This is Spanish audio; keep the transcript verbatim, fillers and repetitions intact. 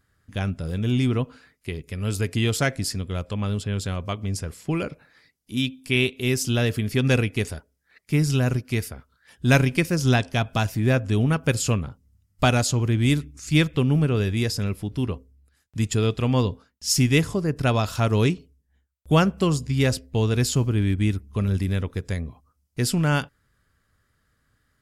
encanta en el libro, que, que no es de Kiyosaki, sino que la toma de un señor que se llama Buckminster Fuller, y que es la definición de riqueza. ¿Qué es la riqueza? La riqueza es la capacidad de una persona para sobrevivir cierto número de días en el futuro. Dicho de otro modo, si dejo de trabajar hoy, ¿cuántos días podré sobrevivir con el dinero que tengo? Es una